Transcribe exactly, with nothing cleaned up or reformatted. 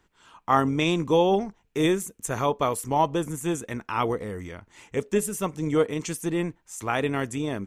Our main goal is to help out small businesses in our area. If this is something you're interested in, slide in our D Ms.